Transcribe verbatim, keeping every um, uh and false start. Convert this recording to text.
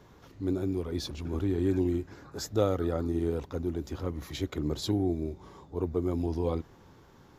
من أن رئيس الجمهورية ينوي إصدار يعني القانون الانتخابي في شكل مرسوم، وربما موضوع